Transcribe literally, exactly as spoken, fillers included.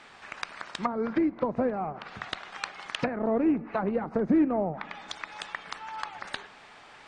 ¡Maldito sea! ¡Terroristas y asesinos!